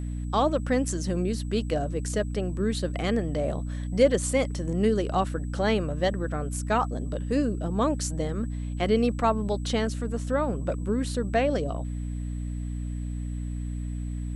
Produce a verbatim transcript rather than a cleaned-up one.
All the princes whom you speak of, excepting Bruce of Annandale, did assent to the newly offered claim of Edward on Scotland, but who, amongst them, had any probable chance for the throne but Bruce or Baliol?